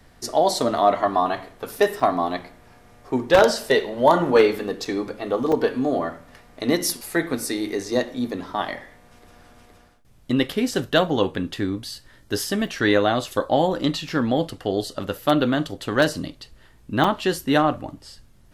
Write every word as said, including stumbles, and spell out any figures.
It's also an odd harmonic, the fifth harmonic, who does fit one wave in the tube and a little bit more, and its frequency is yet even higher. In the case of double open tubes, the symmetry allows for all integer multiples of the fundamental to resonate, not just the odd ones.